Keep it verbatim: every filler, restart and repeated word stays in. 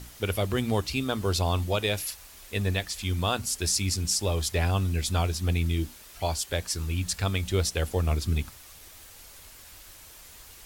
But if I bring more team members on, what if in the next few months the season slows down and there's not as many new prospects and leads coming to us, therefore not as many